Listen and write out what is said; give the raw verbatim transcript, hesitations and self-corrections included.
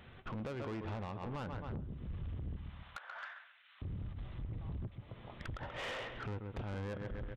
정답이 거의 다 나왔구만. 그렇다.